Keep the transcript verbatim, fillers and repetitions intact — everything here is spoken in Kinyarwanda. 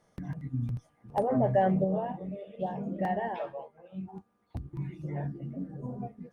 ab'amagambo b'abagaragu